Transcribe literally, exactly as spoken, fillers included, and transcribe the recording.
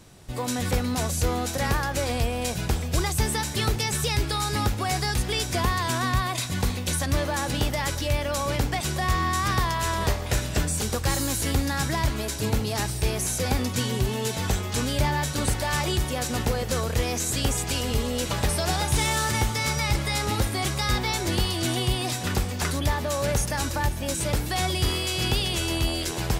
Comencemos otra vez. Una sensación que siento no puedo explicar. Esa nueva vida quiero empezar. Sin tocarme, sin hablarme, tú me haces sentir. Tu mirada, tus caricias, no puedo resistir. Solo deseo de tenerte muy cerca de mí. A tu lado es tan fácil ser feliz.